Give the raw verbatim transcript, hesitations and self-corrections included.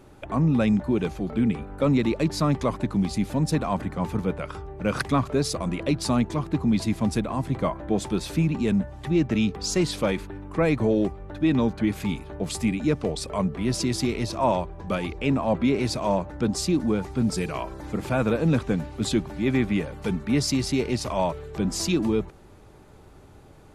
Aanlyn kode voldoen nie, kan jy die Uitsaai Klagtekommissie van Suid-Afrika verwittig. Rig klagtes aan die Uitsaai Klagtekommissie van Suid-Afrika, posbus vier een twee drie ses vyf, Craig Hall twee nul twee vier, of stuur die e-pos aan b c c s a by n a b s a punt co punt z a. Vir verdere inligting, besoek w w w punt b c c s a punt co punt za.